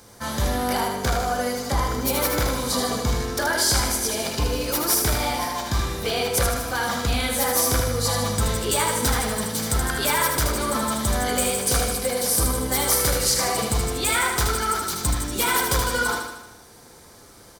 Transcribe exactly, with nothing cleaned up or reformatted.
Который так мне нужен, то счастье и успех, ведь он вполне заслужен. Я знаю, я буду лететь безумной вспышкой. Я буду, я буду.